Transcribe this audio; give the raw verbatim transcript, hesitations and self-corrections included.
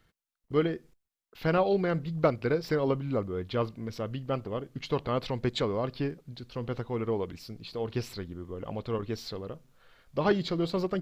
Böyle fena olmayan big bandlere seni alabilirler böyle. Caz mesela big band de var. Üç dört tane trompetçi alıyorlar ki trompet akorları olabilsin. İşte orkestra gibi böyle amatör orkestralara. Daha iyi çalıyorsan zaten